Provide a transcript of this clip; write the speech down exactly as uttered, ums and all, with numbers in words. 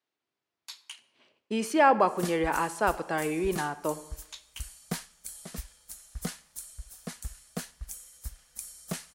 Isii agbakwunyere asaa pụtara iri na atọ.